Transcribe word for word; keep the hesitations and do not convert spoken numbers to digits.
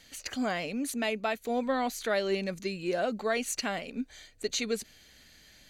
claims made by former Australian of the Year, Grace Tame, that she was